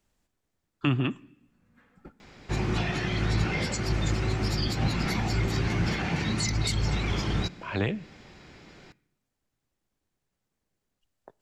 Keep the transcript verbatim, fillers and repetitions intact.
Hı hı. Vale.